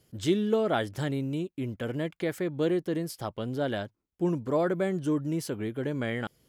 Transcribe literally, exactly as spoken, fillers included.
जिल्लो राजधानींनी internet cafe बरे तरेन स्थापन जाल्यात, पूण ब्रॉडबँड जोडणी सगळेकडेन मेळना.